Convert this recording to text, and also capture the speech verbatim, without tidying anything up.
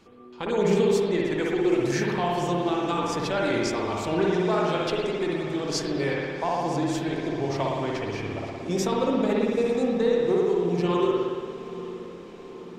Hani ucuz olsun diye telefonları düşük hafızalılardan seçer ya insanlar. Sonra yıllarca çektikleri videoları silmeye, hafızayı sürekli boşaltmaya çalışırlar. İnsanların belleklerinin de böyle olacağını